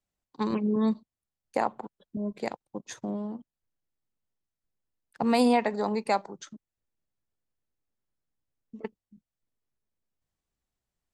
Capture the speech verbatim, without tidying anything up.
हम्म, क्या पूछूं क्या पूछूं। अब मैं यहीं अटक जाऊंगी, क्या पूछूं।